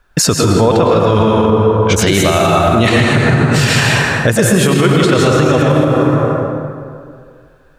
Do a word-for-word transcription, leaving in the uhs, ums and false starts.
Ist das sofort, also Streber. Ja. Es ist nicht unmöglich, dass das Ding auf